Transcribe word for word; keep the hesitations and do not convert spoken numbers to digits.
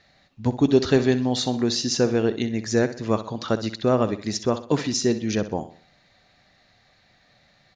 Beaucoup d'autres événements semblent aussi s'avérer inexacts, voire contradictoires avec l'histoire officielle du Japon.